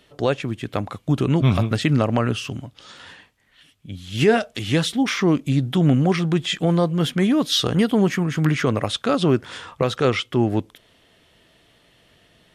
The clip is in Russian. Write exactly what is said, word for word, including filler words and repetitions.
оплачиваете там какую-то, ну, угу. относительно нормальную сумму. Я, я слушаю и думаю, может быть, он одно смеется. Нет, он очень, очень увлеченно рассказывает, рассказывает, что вот